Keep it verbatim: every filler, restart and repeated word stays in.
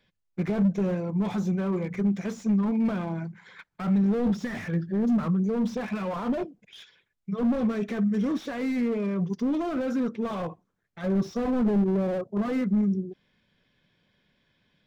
بجد محزن قوي، كنت تحس ان هم عامل لهم سحر، فاهم؟ عامل لهم سحر او عمل ان هم ما يكملوش اي بطولة، لازم يطلعوا هيوصلوا للقريب من